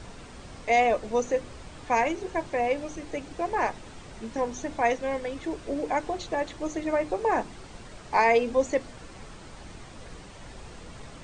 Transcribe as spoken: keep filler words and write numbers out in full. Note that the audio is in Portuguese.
É, você faz o café e você tem que tomar. Então você faz normalmente o, a quantidade que você já vai tomar. Aí você